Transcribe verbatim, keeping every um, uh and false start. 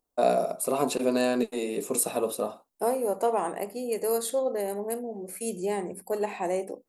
فبصراحة أنا شايف إنها يعني فرصة حلوة بصراحة. ايوه طبعا اكيد، هو شغل مهم ومفيد يعني في كل حالاته.